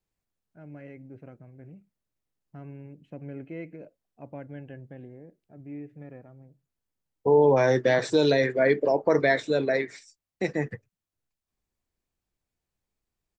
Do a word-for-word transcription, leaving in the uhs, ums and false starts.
अ, मैं एक दूसरा कंपनी। हम सब मिलके एक अपार्टमेंट रेंट पे लिए। अभी इसमें रह रहा मैं। ओ भाई, बैचलर लाइफ भाई, प्रॉपर बैचलर लाइफ।